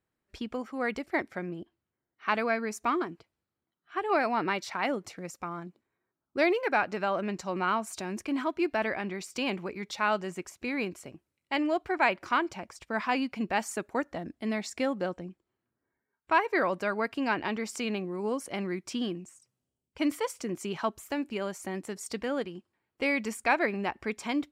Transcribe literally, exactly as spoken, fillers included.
people who are different from me? How do I respond? How do I want my child to respond? Learning about developmental milestones can help you better understand what your child is experiencing and will provide context for how you can best support them in their skill building. Five-year-olds are working on understanding rules and routines. Consistency helps them feel a sense of stability. They are discovering that pretend